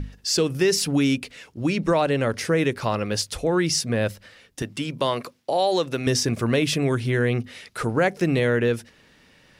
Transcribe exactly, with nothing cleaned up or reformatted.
So this week, we brought in our trade economist, Tori Smith, to debunk all of the misinformation we're hearing, correct the narrative.